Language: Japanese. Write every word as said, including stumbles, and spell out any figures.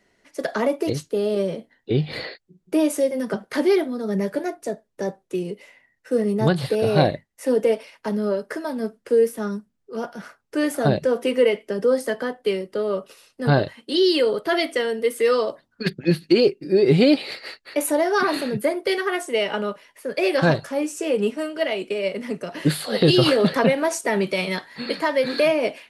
ちょっと荒れてきえて、えで、それでなんか食べるものがなくなっちゃったっていう風になっマジっすか？はて、い。そうで、あの、クマのプーさんは、プーさはい。んとピグレットはどうしたかっていうと、なんか、はい。いいよ、食べちゃうんですよ。う、う、え、う、ええ、それは、その前提の話で、あの、その映画はい。は開始にふんぐらいで、なんか、その、い嘘やぞ。いよ、食べました、みたいな。で、食べて、